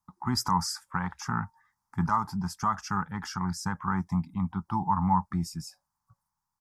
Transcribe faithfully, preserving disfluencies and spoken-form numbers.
crystals fracture without the structure actually separating into two or more pieces.